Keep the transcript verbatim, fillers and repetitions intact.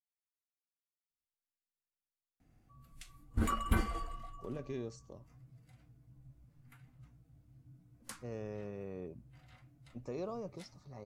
بقول لك ايه يا اسطى؟ إيه... انت ايه رايك يا اسطى في العيال